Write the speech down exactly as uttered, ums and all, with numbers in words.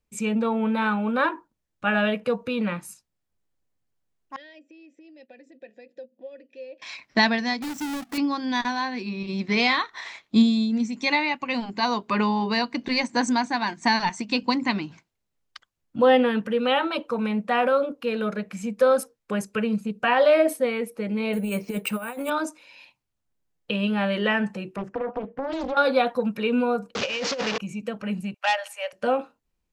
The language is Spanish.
diciendo una a una para ver qué opinas. Ay, sí, sí, me parece perfecto porque la verdad yo sí no tengo nada de idea y ni siquiera había preguntado, pero veo que tú ya estás más avanzada, así que cuéntame. Bueno, en primera me comentaron que los requisitos pues principales es tener dieciocho años en adelante y pues creo que tú y yo ya cumplimos ese requisito principal, ¿cierto?